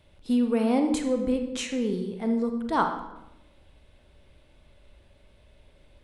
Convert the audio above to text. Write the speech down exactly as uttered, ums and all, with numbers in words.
He ran to a big tree and looked up.